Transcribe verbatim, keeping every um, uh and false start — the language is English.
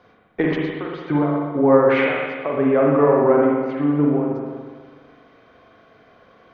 Interspersed throughout were shots of a young girl running through the woods.